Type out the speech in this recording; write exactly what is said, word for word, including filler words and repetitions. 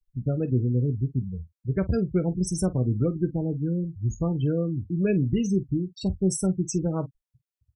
qui permettent de générer beaucoup de blocs. Donc après, vous pouvez remplacer ça par des blocs de palladium, du scandium, ou même des épées, chakra cinq, et cetera.